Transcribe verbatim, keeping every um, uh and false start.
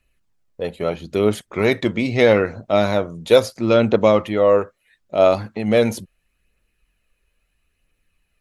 Thank you, Ashutosh. Great to be here. I have just learned about your uh, immense